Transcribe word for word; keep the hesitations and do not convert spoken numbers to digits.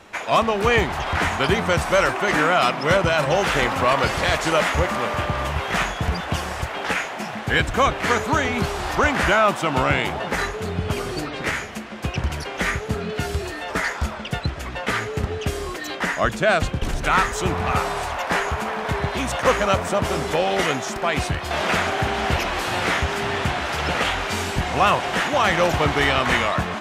On the wing, the defense better figure out where that hole came from and catch it up quickly. It's Cook for three, brings down some rain. Artest stops and pops. He's cooking up something bold and spicy. Blount wide open beyond the arc.